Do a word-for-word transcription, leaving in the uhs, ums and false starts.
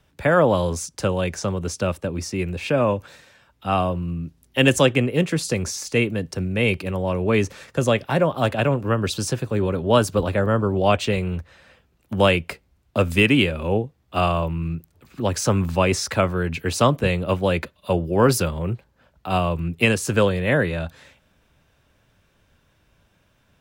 parallels to like some of the stuff that we see in the show. Um, and it's like an interesting statement to make in a lot of ways. Cause like, I don't like, I don't remember specifically what it was, but like, I remember watching like a video, um, like some Vice coverage or something of like a war zone, um, in a civilian area.